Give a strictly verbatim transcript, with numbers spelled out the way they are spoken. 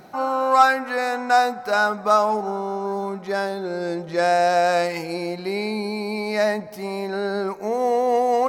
تبرجن تبرج الجاهلية الأولى